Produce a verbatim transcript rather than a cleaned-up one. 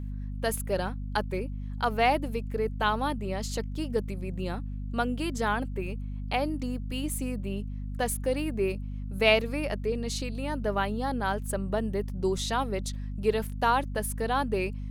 ਤਸਕਰਾਂ ਅਤੇ ਅਵੈਧ ਵਿਕਰੇਤਾਵਾਂ ਦੀਆਂ ਸ਼ੱਕੀ ਗਤੀਵਿਧੀਆਂ ਮੰਗੇ ਜਾਣ ਤੇ ਐੱਨ ਡੀ ਪੀ ਸੀ ਦੀ ਤਸਕਰੀ ਦੇ ਵੇਰਵੇ ਅਤੇ ਨਸ਼ੀਲੀਆਂ ਦਵਾਈਆਂ ਨਾਲ ਸਬੰਧਿਤ ਦੋਸ਼ਾਂ ਵਿੱਚ ਗ੍ਰਿਫਤਾਰ ਤਸਕਰਾਂ ਦੇ